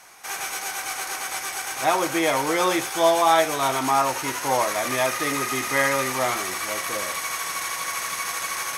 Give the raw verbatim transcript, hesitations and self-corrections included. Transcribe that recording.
That would be a really slow idle on a Model T Ford. I mean, that thing would be barely running right there.